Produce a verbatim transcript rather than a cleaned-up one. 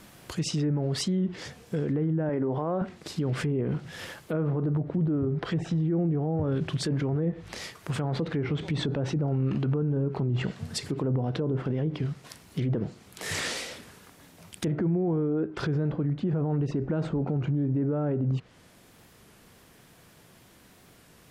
précisément aussi euh, Leïla et Laura, qui ont fait euh, œuvre de beaucoup de précision durant euh, toute cette journée pour faire en sorte que les choses puissent se passer dans de bonnes conditions, ainsi que le collaborateur de Frédéric, euh, évidemment. Quelques mots euh, très introductifs avant de laisser place au contenu des débats et des discussions.